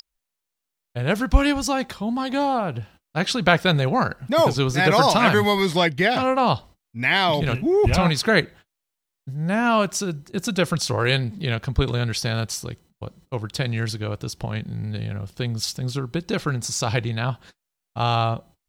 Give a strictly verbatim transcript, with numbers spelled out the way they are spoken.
And everybody was like, oh my God. Actually, back then they weren't. No, because it was a different all. time. Everyone was like, yeah. Not at all. Now, you know, woo, Tony's yeah. great. Now it's a it's a different story, and you know, completely understand that's like what over ten years ago at this point, and you know, things things are a bit different in society now. Uh,